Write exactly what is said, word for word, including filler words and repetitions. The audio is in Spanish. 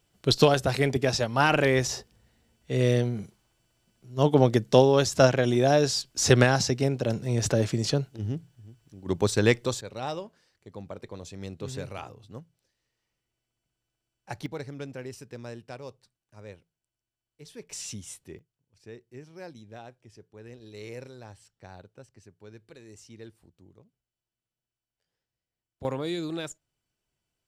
pues toda esta gente que hace amarres, eh, ¿no? Como que todas estas realidades se me hace que entran en esta definición. Uh-huh, uh-huh. Un grupo selecto, cerrado, que comparte conocimientos uh-huh. cerrados, ¿no? Aquí, por ejemplo, entraría este tema del tarot. A ver, ¿eso existe? O sea, ¿es realidad que se pueden leer las cartas, que se puede predecir el futuro? Por medio de unas